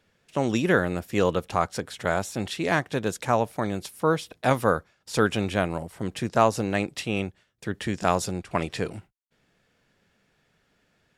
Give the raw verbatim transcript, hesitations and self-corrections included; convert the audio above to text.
leader in the field of toxic stress, and she acted as California's first ever Surgeon General from two thousand nineteen through two thousand twenty-two.